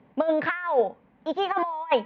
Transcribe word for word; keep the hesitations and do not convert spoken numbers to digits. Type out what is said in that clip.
มึงเข้าอีขี้ขโมย